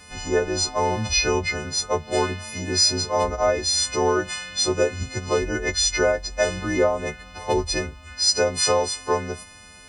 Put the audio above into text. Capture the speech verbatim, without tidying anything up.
He had his own children's aborted fetuses on ice stored so that he could later extract embryonic, potent stem cells from the